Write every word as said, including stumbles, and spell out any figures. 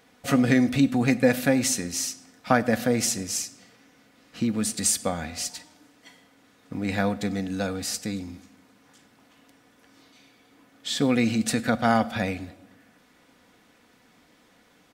from whom people hid their faces, hide their faces, he was despised, and we held him in low esteem. Surely he took up our pain